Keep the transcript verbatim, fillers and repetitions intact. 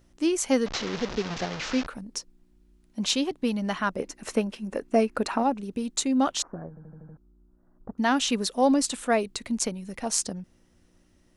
These hitherto had been very frequent, and she had been in the habit of thinking that they could hardly be too much so. But now she was almost afraid to continue the custom.